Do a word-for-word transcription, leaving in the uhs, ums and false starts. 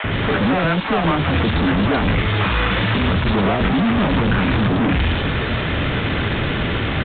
Hanya selama satu setengah jam. Setelah ini akan